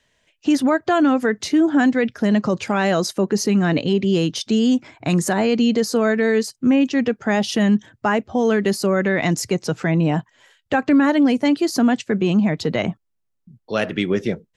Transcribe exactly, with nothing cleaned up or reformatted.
He's worked on over two hundred clinical trials focusing on A D H D, anxiety disorders, major depression, bipolar disorder, and schizophrenia. Doctor Mattingly, thank you so much for being here today. Glad to be with you.